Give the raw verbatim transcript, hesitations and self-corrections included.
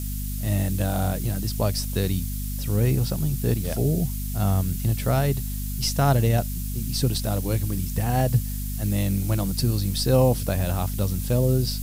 And, uh, you know, this bloke's thirty-three or something, thirty-four, yeah. um, in a trade. He started out, he sort of started working with his dad and then went on the tools himself. They had half a dozen fellas.